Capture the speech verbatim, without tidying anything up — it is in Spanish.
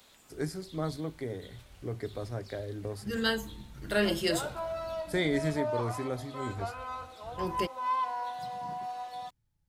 Eso es más lo que, lo que pasa acá el doce. Es más religioso. Sí, sí, sí, por decirlo así, religioso. Ok.